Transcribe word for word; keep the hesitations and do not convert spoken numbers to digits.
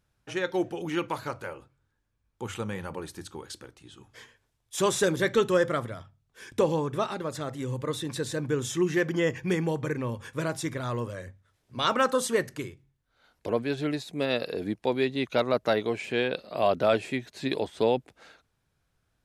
že jakou použil pachatel. Pošleme ji na balistickou expertízu. Co jsem řekl, to je pravda. Toho dvacátého druhého prosince jsem byl služebně mimo Brno v Hradci Králové. Mám na to svědky. Prověřili jsme výpovědi Karla Tajgoše a dalších tří osob,